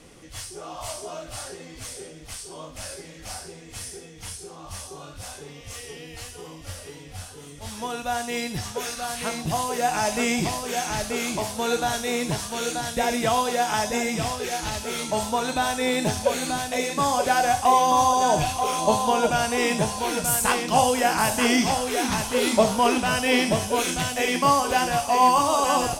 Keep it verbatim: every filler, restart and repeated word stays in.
ام البنین همپای علی ام البنین دریای علی ام البنین ای مادر آب ام البنین سقای علی ام البنین ای مادر آب